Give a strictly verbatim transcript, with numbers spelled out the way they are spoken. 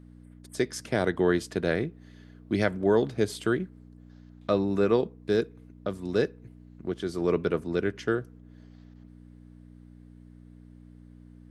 six categories today. We have world history, a little bit of lit, which is a little bit of literature,